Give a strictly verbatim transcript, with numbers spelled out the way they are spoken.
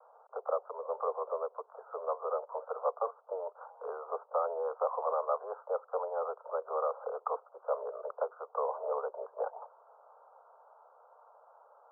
Te prace będą prowadzone pod ścisłym nadzorem konserwatorskim. Zostanie zachowana nawierzchnia z kamienia rzecznego oraz kostki kamiennej, także to nie ulegnie zmianie.